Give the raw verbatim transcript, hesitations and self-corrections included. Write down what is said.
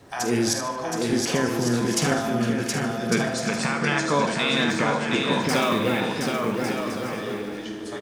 is to care for the tabernacle, the, the, the tabernacle and God people. So, so, so